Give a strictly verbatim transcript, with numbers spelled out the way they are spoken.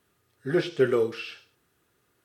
lusteloos